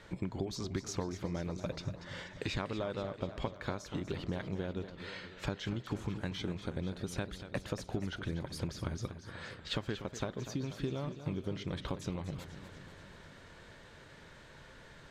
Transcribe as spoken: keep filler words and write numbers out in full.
Ein großes Big Sorry von meiner Seite. Ich habe leider beim Podcast, wie ihr gleich merken werdet, falsche Mikrofoneinstellungen verwendet, weshalb ich etwas komisch klinge ausnahmsweise. Ich hoffe, ihr verzeiht uns diesen Fehler und wir wünschen euch trotzdem noch einen